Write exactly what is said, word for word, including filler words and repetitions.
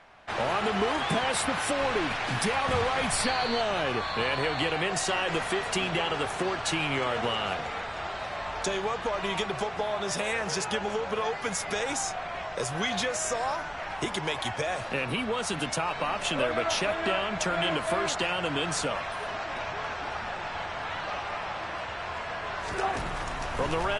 On the move past the forty, down the right sideline. And he'll get him inside the fifteen, down to the fourteen-yard line. Tell you what, partner, you get the football in his hands, just give him a little bit of open space. As we just saw, he can make you pay. And he wasn't the top option there, but check down, turned into first down, and then some. From the red